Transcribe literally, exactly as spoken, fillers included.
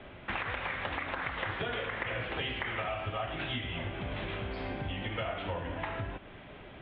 Second best face advice that I can give you, you can vouch for me.